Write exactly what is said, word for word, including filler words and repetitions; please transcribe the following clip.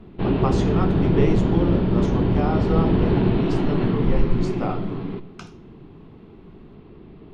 Appassionato di baseball, la sua casa era in vista dello Yankee Stadium.